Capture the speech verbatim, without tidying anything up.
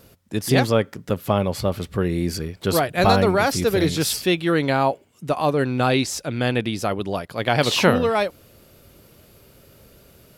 it seems yeah. like the final stuff is pretty easy. Just right, and then the rest of it things. is just figuring out the other nice amenities I would like. Like I have a sure. cooler I